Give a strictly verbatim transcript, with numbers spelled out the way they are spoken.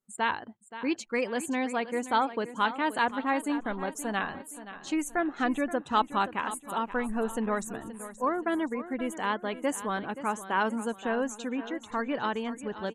sad. Reach great Reach listeners great like listeners yourself like with yourself podcast with advertising podcast from Libsyn Ads. Choose from hundreds of top podcasts offering host endorsements, or run a reproduced ad like this one across thousands of shows to reach your target audience with Libsyn.